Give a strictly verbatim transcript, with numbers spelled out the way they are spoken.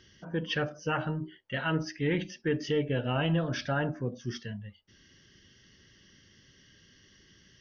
Landwirtschaftssachen der Amtsgerichtsbezirke Rheine und Steinfurt zuständig.